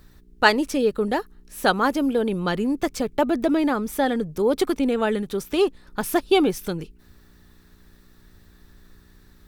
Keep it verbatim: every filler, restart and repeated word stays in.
పని చెయ్యకుండా సమాజంలోని మరింత చట్టబద్ధమైన అంశాలను దోచుకు తినేవాళ్ళను చూస్తే అసహ్యమేస్తుంది.